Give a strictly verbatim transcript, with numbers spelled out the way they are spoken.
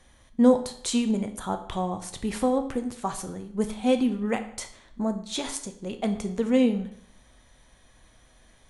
Not two minutes had passed before Prince Vasily, with head erect, majestically entered the room.